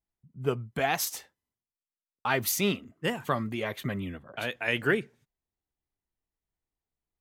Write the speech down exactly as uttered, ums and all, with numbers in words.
the best I've seen yeah. from the X-Men universe. I, I agree.